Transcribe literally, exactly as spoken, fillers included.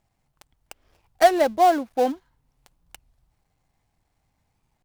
Ele bɔlu ƒom.